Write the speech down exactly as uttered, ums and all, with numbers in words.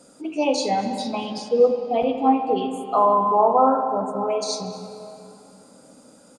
Applications may include territory trees or vowel perforation.